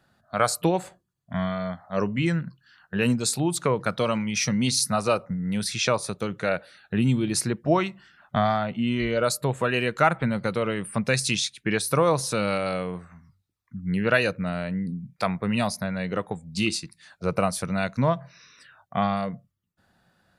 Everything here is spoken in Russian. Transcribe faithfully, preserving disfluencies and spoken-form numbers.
Ростов, Рубин, Леонида Слуцкого, которым еще месяц назад не восхищался только ленивый или слепой, и Ростов Валерия Карпина, который фантастически перестроился, невероятно, там поменялось, наверное, игроков десять за трансферное окно.